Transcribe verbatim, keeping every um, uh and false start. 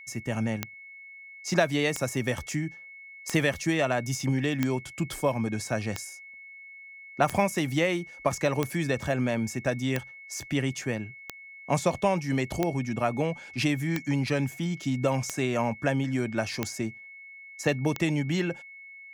éternelle. Si la vieillesse a ses vertus, s'évertuer à la dissimuler lui ôte toute forme de sagesse. La France est vieille parce qu'elle refuse d'être elle-même, c'est-à-dire spirituelle. En sortant du métro rue du Dragon, j'ai vu une jeune fille qui dansait en plein milieu de la chaussée. Cette beauté nubile